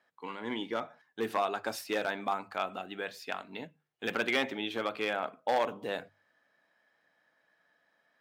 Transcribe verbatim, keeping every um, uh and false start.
con una mia amica, lei fa la cassiera in banca da diversi anni, e lei praticamente mi diceva che ha orde